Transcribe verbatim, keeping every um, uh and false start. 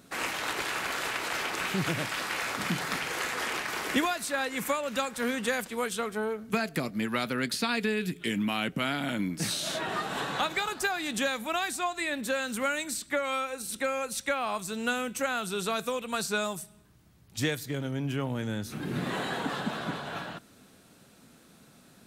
You watch, uh, you follow Doctor Who, Jeff? Do you watch Doctor Who? That got me rather excited in my pants. I've got to tell you, Jeff, when I saw the interns wearing scar scar scarves and no trousers, I thought to myself, Jeff's going to enjoy this.